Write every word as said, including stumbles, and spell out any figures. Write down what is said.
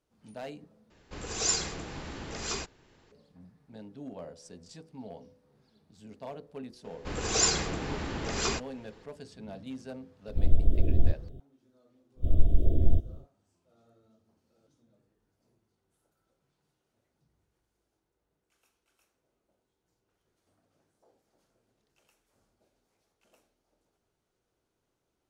Ndaj menduar se gjithmonë zyrtarët policorë punojnë me profesionalizëm dhe me integritet.